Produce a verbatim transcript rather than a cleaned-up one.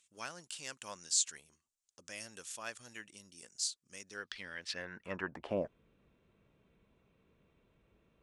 While encamped on this stream, a band of five hundred Indians made their appearance and entered the camp.